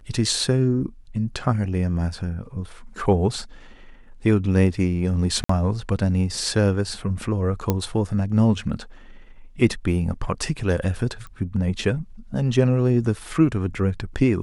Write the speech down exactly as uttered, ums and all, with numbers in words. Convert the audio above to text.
It is so entirely a matter of course. The old lady only smiles, but any service from Flora calls forth an acknowledgment, it being a particular effort of good nature, and generally the fruit of a direct appeal.